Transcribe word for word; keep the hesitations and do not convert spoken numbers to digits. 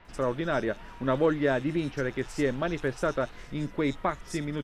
straordinaria, una voglia di vincere che si è manifestata in quei pazzi minuti